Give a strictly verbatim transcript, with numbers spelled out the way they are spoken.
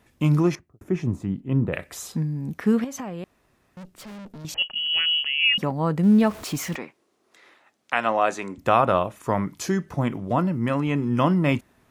English Proficiency Index. 음, 그 회사의 이천이십 영어 능력 지수를 Analyzing data from two point one million non-native